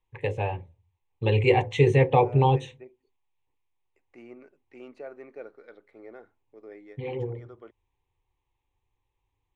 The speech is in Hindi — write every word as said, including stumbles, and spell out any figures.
कैसा है? बल्कि अच्छे से टॉप यार नॉच। देख देख, तीन तीन चार दिन का रख, रखेंगे ना, वो तो है ही है, छुट्टियां तो पड़ी।